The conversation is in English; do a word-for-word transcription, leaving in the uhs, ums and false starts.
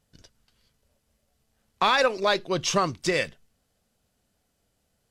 I don't like what Trump did.